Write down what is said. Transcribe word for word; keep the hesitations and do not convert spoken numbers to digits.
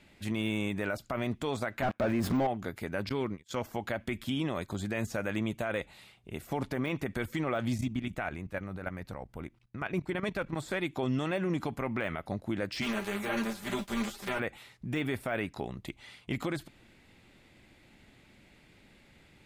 della spaventosa cappa di smog che da giorni soffoca Pechino e così densa da limitare eh, fortemente perfino la visibilità all'interno della metropoli. Ma l'inquinamento atmosferico non è l'unico problema con cui la Cina del grande sviluppo industriale deve fare i conti. Il corrispondente